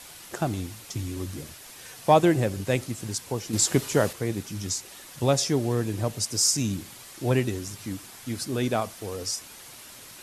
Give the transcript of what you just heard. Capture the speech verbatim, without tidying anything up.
coming to you again. Father in heaven, thank you for this portion of Scripture. I pray that you just bless your word and help us to see what it is that you, you've laid out for us